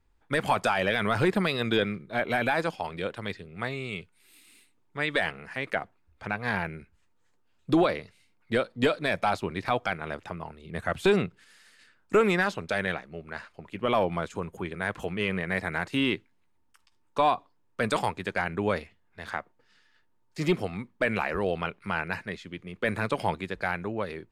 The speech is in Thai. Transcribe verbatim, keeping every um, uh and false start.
ไม่พอใจแล้วกันว่าเฮ้ยทำไมเงินเดือนรายได้เจ้าของเยอะทำไมถึงไม่ไม่แบ่งให้กับพนักงานด้วยเยอะเยอะในอัตราส่วนที่เท่ากันอะไรทำนองนี้นะครับซึ่งเรื่องนี้น่าสนใจในหลายมุมนะผมคิดว่าเรามาชวนคุยกันได้ผมเองเนี่ยในฐานะที่ก็เป็นเจ้าของกิจการด้วยนะครับจริงๆผมเป็นหลายโรมามานะในชีวิตนี้เป็นทั้งเจ้าของกิจการด้วย